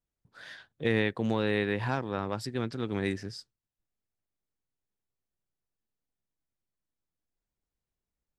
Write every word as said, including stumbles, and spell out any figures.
eh, como de dejarla, básicamente lo que me dices.